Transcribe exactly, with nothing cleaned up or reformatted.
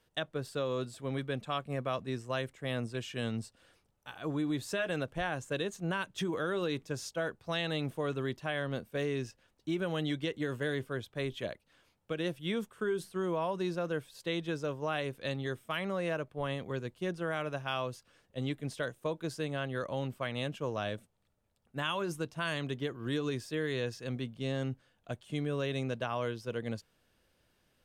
episodes when we've been talking about these life transitions, uh, we, we've said in the past that it's not too early to start planning for the retirement phase, even when you get your very first paycheck. But if you've cruised through all these other stages of life and you're finally at a point where the kids are out of the house and you can start focusing on your own financial life, now is the time to get really serious and begin accumulating the dollars that are going to